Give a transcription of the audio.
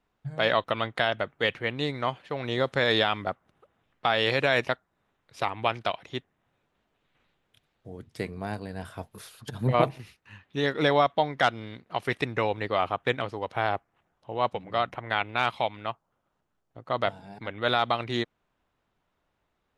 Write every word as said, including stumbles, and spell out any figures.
ไปออกกำลังกายแบบเวทเทรนนิ่งเนาะช่วงนี้ก็พยายามแบบไปให้ได้สักสามวันต่ออาทิตย์โอ้เจ๋งมากเลยนะครับ ก็เรียกเรียกว่าป้องกันออฟฟิศซินโดรมดีกว่าครับเล่นเอาสุขภาพเพราะว่าผอืมก็มทำงานหน้าคอมเนาะแล้วก็แบบอ่เหมือนาเวลาบางที